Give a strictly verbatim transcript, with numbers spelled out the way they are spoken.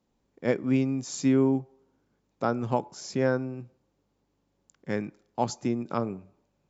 Edwin Siew Tan Hock San and Austen Ong